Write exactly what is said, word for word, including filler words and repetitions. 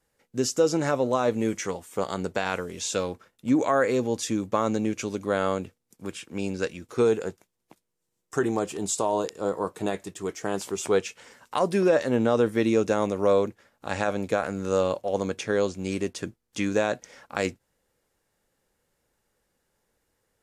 This doesn't have a live neutral for, on the battery, so you are able to bond the neutral to ground, which means that you could uh, pretty much install it or, or connect it to a transfer switch. I'll do that in another video down the road. I haven't gotten the all the materials needed to do that. I